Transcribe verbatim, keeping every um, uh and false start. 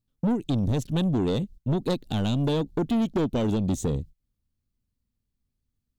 মোৰ ইনভেষ্টমেণ্টবোৰে মোক এক আৰামদায়ক অতিৰিক্ত উপাৰ্জন দিছে।